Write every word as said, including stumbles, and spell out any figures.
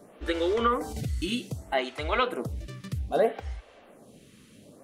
Tengo uno y ahí tengo el otro, ¿vale?